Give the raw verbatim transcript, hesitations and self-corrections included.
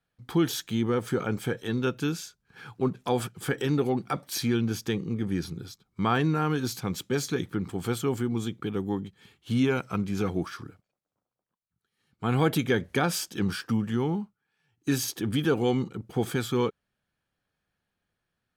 Impulsgeber für ein verändertes und auf Veränderung abzielendes Denken gewesen ist. Mein Name ist Hans Bessler, ich bin Professor für Musikpädagogik hier an dieser Hochschule. Mein heutiger Gast im Studio ist wiederum Professor